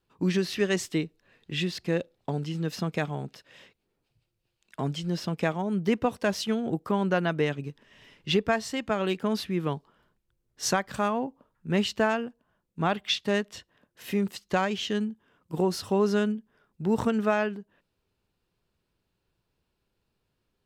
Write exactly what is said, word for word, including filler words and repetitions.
où je suis restée jusqu'en dix-neuf cent quarante. En dix-neuf cent quarante, déportation au camp d'Annaberg. J'ai passé par les camps suivants: Sackrau, Mechtal, Markstedt, Fünfteichen, Großrosen, Buchenwald,